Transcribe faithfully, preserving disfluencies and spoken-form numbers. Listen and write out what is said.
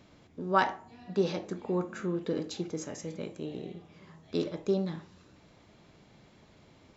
what they had to go through to achieve the success that they they attained lah